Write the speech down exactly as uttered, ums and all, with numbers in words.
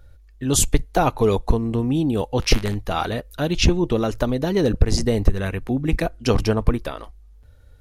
Lo spettacolo Condominio Occidentale ha ricevuto l'Alta Medaglia del Presidente della Repubblica Giorgio Napolitano.